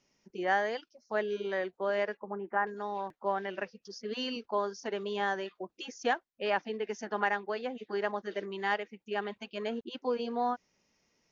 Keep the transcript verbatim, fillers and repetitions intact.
identidad de él, que fue el, el poder comunicarnos con el registro civil, con Seremía de Justicia, eh, a fin de que se tomaran huellas y pudiéramos determinar efectivamente quién es, y pudimos